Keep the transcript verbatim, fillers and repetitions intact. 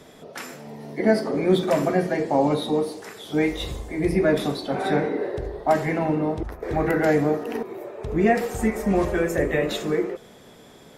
It has used components like power source, switch, P V C pipes of structure, Arduino Uno, motor driver. We have six motors attached to it.